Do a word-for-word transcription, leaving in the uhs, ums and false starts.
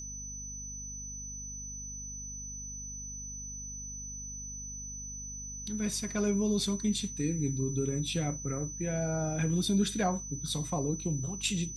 Vai ser aquela evolução que a gente teve do- durante a própria Revolução Industrial. O pessoal falou que um monte de